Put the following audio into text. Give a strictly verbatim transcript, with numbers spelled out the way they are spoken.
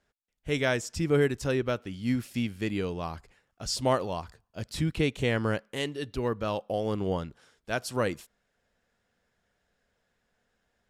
Hey guys, Tivo here to tell you about the Eufy Video Lock, a smart lock, a two K camera, and a doorbell all in one. That's right.